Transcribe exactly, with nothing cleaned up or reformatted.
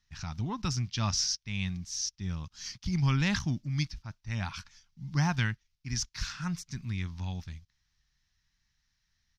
The world doesn't just stand still. Rather, it is constantly evolving.